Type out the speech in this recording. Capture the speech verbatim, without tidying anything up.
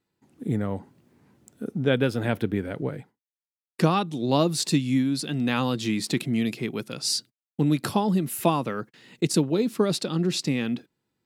you know, that doesn't have to be that way. God loves to use analogies to communicate with us. When we call him Father, it's a way for us to understand